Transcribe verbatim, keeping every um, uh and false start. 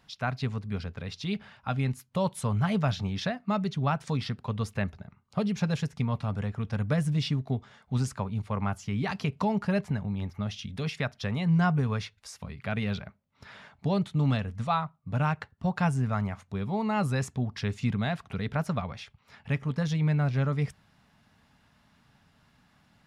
starcie w odbiorze treści, a więc to, co najważniejsze, ma być łatwo i szybko dostępne. Chodzi przede wszystkim o to, aby rekruter bez wysiłku uzyskał informacje, jakie konkretne umiejętności i doświadczenie nabyłeś w swojej karierze. Błąd numer dwa. Brak pokazywania wpływu na zespół czy firmę, w której pracowałeś. Rekruterzy i menadżerowie